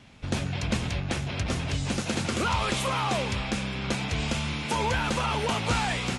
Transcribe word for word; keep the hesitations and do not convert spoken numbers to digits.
Forever will be